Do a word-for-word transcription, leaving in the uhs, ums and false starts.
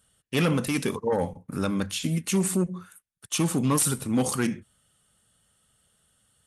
ايه لما تيجي تقراه، لما تيجي تشوفه بتشوفه بنظرة المخرج